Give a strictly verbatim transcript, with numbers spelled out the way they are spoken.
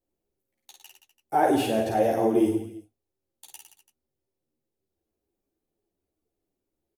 Aisha ta yi aure.